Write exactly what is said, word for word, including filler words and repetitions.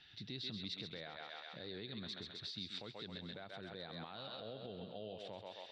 Det er det, som vi skal være. Jeg ved ikke, om man skal sige frygte, men i hvert fald være meget overvågen over for,